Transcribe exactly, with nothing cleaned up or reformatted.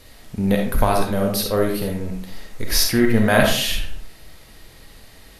composite nodes, or you can extrude your mesh